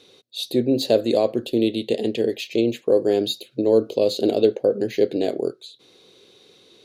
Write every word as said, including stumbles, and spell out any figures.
Students have the opportunity to enter exchange programs through Nordplus and other partnership networks.